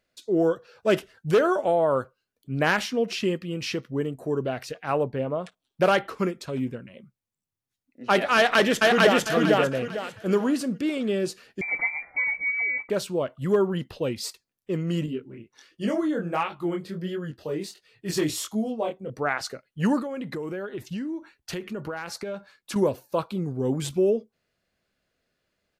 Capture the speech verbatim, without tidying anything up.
or like there are national championship winning quarterbacks at Alabama that I couldn't tell you their name. Yeah. I, I, I just could I, not I just tell you their name. And the reason being is, is, guess what? You are replaced immediately. You know where you're not going to be replaced is a school like Nebraska. You are going to go there. If you take Nebraska to a fucking Rose Bowl,